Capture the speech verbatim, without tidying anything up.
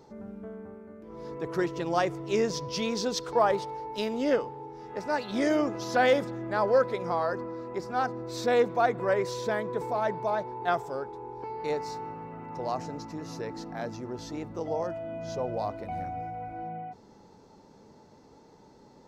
The Christian life is Jesus Christ in you. It's not you saved, now working hard. It's not saved by grace, sanctified by effort. It's Colossians two six, as you receive the Lord, so walk in Him.